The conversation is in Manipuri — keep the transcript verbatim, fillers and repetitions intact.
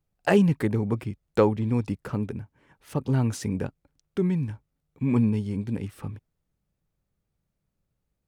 ꯑꯩꯅ ꯀꯩꯗꯧꯕꯒꯤ ꯇꯧꯔꯤꯅꯣꯗꯤ ꯈꯪꯗꯅ ꯐꯛꯂꯥꯡꯁꯤꯡꯗ ꯇꯨꯃꯤꯟꯅ ꯃꯨꯟꯅ ꯌꯦꯡꯗꯨꯅ ꯑꯩ ꯐꯝꯃꯤ꯫